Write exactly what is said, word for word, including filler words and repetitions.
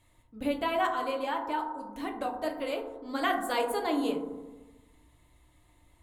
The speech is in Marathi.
भेटायला आलेल्या त्या उद्धट डॉक्टरकडे मला जायचं नाहीये.